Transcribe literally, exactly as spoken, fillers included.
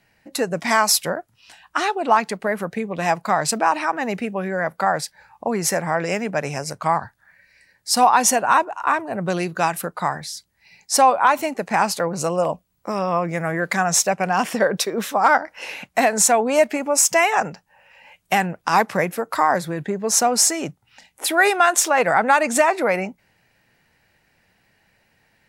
To the pastor, I would like to pray for people to have cars. About how many people here have cars? Oh, he said, hardly anybody has a car. So I said, I'm, I'm going to believe God for cars. So I think the pastor was a little, oh, you know, you're kind of stepping out there too far. And so we had people stand. And I prayed for cars. We had people sow seed. Three months later, I'm not exaggerating,